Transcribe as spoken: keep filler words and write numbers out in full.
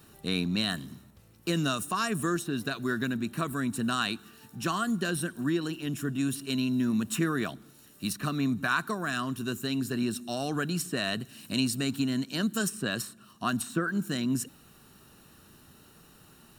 Amen. In the five verses that we're going to be covering tonight, John doesn't really introduce any new material. He's coming back around to the things that he has already said, and he's making an emphasis on certain things.